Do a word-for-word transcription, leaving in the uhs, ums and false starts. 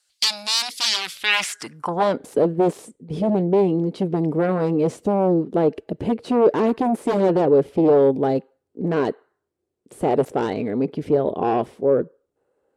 And then for your first glimpse of this human being that you've been growing is through like a picture. I can see how that would feel like not satisfying or make you feel off or